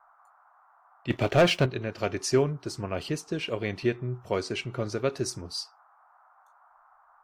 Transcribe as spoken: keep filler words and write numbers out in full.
Die Partei stand in der Tradition des monarchistisch orientierten preußischen Konservatismus.